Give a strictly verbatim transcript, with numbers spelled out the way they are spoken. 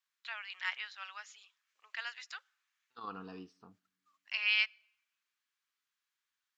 extraordinarios o algo así. ¿Nunca la has visto? No, no la he visto. Eh,